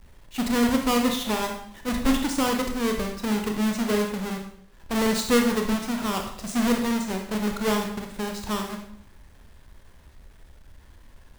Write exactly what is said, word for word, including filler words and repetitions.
She turned her father's chair and pushed aside the table to make an easy way for him, and then stood with a beating heart to see him enter and look around for the first time.